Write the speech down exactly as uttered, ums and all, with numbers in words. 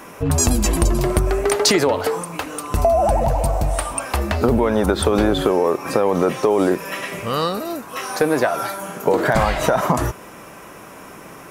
气死我了！如果你的手机是我在我的兜里，嗯，真的假的？我开玩笑。